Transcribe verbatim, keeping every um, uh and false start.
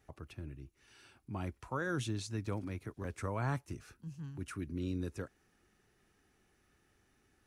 opportunity. My prayers is they don't make it retroactive, mm-hmm. which would mean that they're